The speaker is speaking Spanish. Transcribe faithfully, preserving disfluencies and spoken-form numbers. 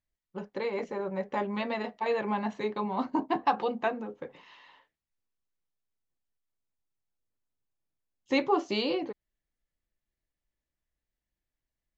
Los tres, ese donde está el meme de Spider-Man así como apuntándose. Sí, pues sí,